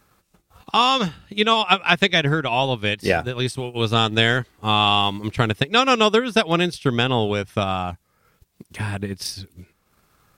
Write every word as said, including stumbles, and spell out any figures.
Um, you know, I, I think I'd heard all of it. Yeah. At least what was on there. Um, I'm trying to think. No, no, no. There was that one instrumental with, uh, God, it's